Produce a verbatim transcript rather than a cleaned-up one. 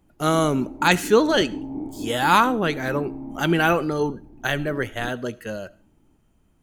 Um, I feel like, yeah, like I don't, I mean, I don't know. I've never had like a